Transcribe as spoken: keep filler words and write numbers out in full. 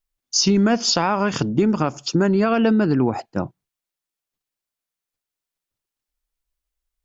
Sima tesɛa ixeddim ɣef ttmanya alamma d lweḥda.